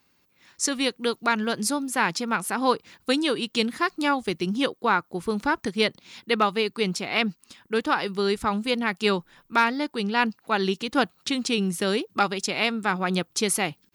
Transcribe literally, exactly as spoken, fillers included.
Sự việc được bàn luận rôm rả trên mạng xã hội với nhiều ý kiến khác nhau về tính hiệu quả của phương pháp thực hiện để bảo vệ quyền trẻ em. Đối thoại với phóng viên Hà Kiều, bà Lê Quỳnh Lan, quản lý kỹ thuật chương trình Giới, Bảo vệ trẻ em và Hòa nhập chia sẻ.